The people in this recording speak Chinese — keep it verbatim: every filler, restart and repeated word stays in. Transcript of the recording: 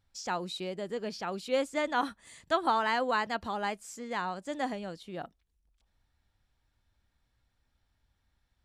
小学的这个小学生哦，都跑来玩啊，跑来吃啊，真的很有趣哦。